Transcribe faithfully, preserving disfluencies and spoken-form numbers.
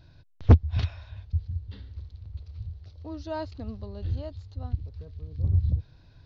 Ужасным было детство.